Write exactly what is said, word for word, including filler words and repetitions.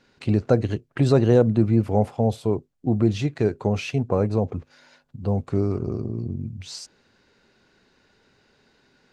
qu'il est agré- plus agréable de vivre en France euh, ou Belgique euh, qu'en Chine, par exemple. Donc, euh,